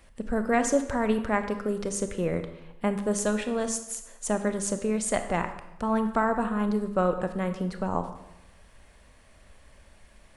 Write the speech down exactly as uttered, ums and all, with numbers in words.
The Progressive Party practically disappeared, and the Socialists suffered a severe setback, falling far behind the vote of nineteen twelve.